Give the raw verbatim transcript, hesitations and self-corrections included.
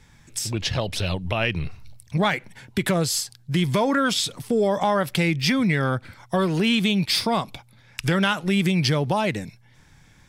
Which helps out Biden. Right, because the voters for R F K Junior are leaving Trump. They're not leaving Joe Biden.